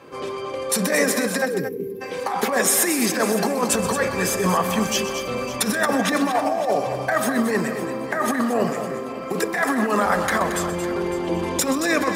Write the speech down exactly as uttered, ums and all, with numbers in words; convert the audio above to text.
Today is the day. I plant seeds that will grow into greatness in my future. Today I will give my all, every minute, every moment, with everyone I encounter. To live a